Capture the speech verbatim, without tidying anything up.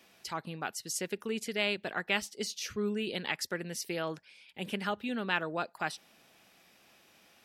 talking about specifically today, but our guest is truly an expert in this field and can help you no matter what question